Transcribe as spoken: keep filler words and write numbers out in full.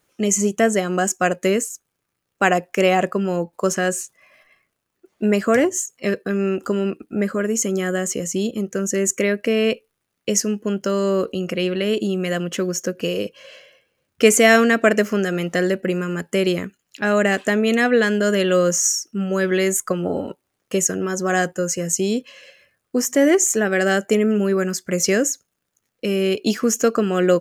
necesitas de ambas partes para crear como cosas mejores, eh, um, como mejor diseñadas y así. Entonces creo que es un punto increíble y me da mucho gusto que, que sea una parte fundamental de Prima Materia. Ahora, también hablando de los muebles como que son más baratos y así, ustedes la verdad tienen muy buenos precios, eh, y justo como lo